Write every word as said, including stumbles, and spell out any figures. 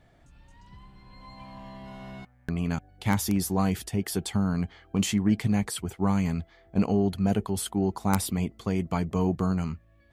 Nina. Cassie's life takes a turn when she reconnects with Ryan, an old medical school classmate played by Bo Burnham.